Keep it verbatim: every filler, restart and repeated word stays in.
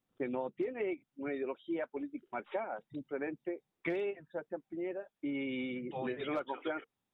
que no tiene una ideología política marcada, simplemente cree en Sebastián Piñera y oh, le dieron la confianza.